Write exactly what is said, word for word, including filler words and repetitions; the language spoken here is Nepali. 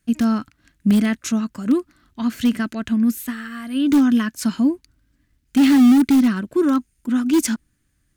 त मेरा ट्रकहरू अफ्रिका पठाउनु साह्रै डर लाग्छ हौ। त्यहाँ लुटेराहरूको रगरगी छ।